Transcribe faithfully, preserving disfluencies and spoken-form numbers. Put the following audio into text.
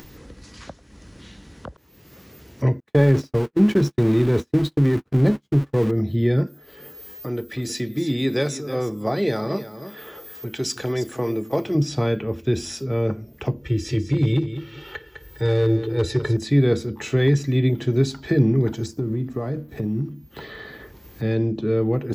Okay, so interestingly, there seems to be a connection problem here on the P C B. There's a wire which is coming from the bottom side of this uh, top P C B, and as you can see, there's a trace leading to this pin, which is the read-write pin. And uh, what is